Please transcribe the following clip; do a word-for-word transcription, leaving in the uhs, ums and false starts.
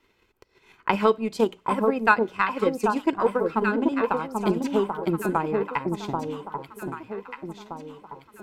I hope you take every thought captive so you can overcome limiting thoughts and take inspired action.